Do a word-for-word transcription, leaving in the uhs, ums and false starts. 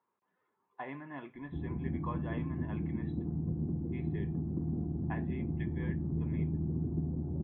"I am an alchemist simply because I am an alchemist," he said, as he prepared the meal.